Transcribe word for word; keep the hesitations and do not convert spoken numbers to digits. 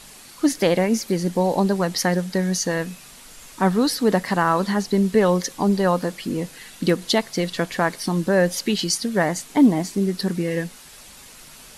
whose data is visible on the website of the reserve. A roost with a cutout has been built on the other pier, with the objective to attract some bird species to rest and nest in the Torbiere.